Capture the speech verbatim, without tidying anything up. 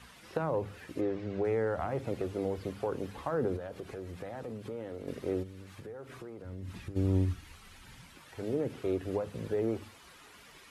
self is where I think is the most important part of that, because that again is their freedom to communicate what they